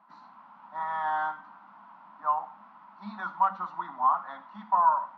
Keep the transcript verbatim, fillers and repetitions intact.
and, you know, eat as much as we want and keep our